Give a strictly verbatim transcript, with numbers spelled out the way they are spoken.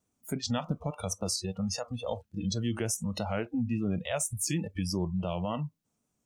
für dich nach dem Podcast passiert. Und ich habe mich auch mit den Interviewgästen unterhalten, die so in den ersten zehn Episoden da waren.